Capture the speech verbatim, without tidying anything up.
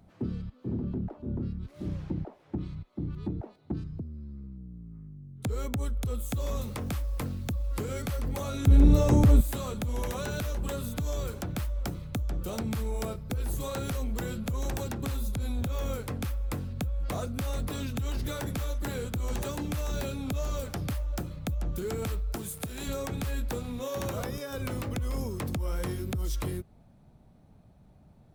Ты будто сон, ты как малиновый сад, дуэля простой. Тону опять в своем бреду под простыней. Одна ты ждешь, когда приду, темная ночь. Ты отпусти, я в ней тону. А я люблю твои ножки.